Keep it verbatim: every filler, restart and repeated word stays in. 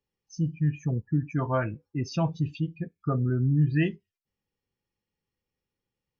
institutions culturelles et scientifiques comme le musée